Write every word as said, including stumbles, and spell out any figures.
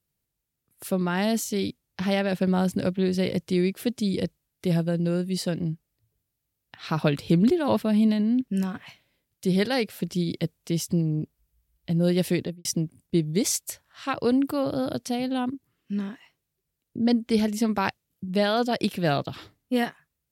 for mig at se, har jeg i hvert fald meget sådan en oplevelse af, at det er jo ikke fordi, at det har været noget, vi sådan har holdt hemmeligt over for hinanden. Nej. Det er heller ikke fordi, at det sådan er noget, jeg føler, at vi sådan bevidst har undgået at tale om. Nej. Men det har ligesom bare været der, ikke været der. Ja.